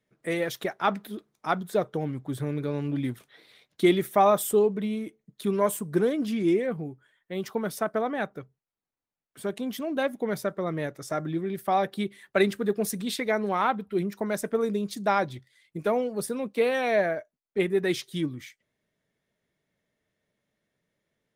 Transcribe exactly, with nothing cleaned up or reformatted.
é, acho que é Hábitos, Hábitos Atômicos, se não me engano o nome do livro, que ele fala sobre que o nosso grande erro é a gente começar pela meta. Só que a gente não deve começar pela meta, sabe? O livro ele fala que para a gente poder conseguir chegar no hábito, a gente começa pela identidade. Então, você não quer perder dez quilos.